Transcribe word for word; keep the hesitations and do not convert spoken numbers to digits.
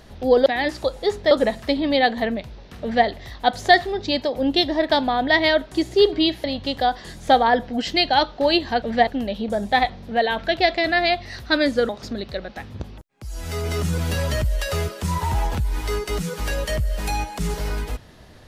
वो लोग फैंस को इस तरह रखते हैं मेरा घर में। वेल well, अब सचमुच ये तो उनके घर का मामला है और किसी भी तरीके का सवाल पूछने का कोई हक व्यक्त नहीं बनता है। वेल well, आपका क्या कहना है हमें जरूर बॉक्स में लिखकर बताएं।